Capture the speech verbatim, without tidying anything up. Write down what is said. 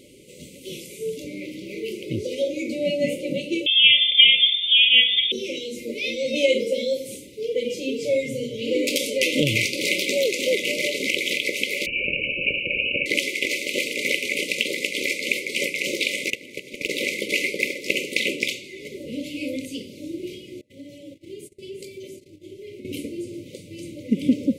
While you're doing this, can we give for all the adults, the teachers, and okay, let's see.